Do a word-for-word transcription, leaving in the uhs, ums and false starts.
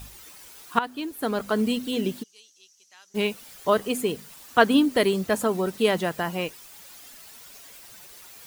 हाकिम समरकंदी की लिखी गई एक किताब है और इसे कदीम तरीन तसव्वुर किया जाता है।